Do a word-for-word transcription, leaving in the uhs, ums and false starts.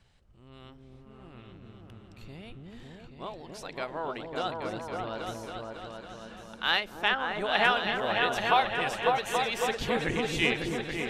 Okay. Well, looks like I've already done this. I found your house. It's hard to security chief.